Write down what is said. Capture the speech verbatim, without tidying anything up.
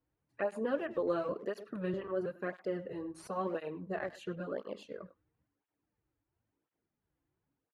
As noted below, this provision was effective in solving the extra billing issue.